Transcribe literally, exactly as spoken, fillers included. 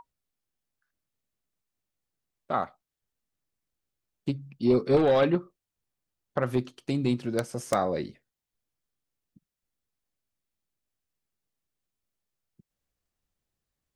Tá. E eu, eu olho pra ver o que, que tem dentro dessa sala aí.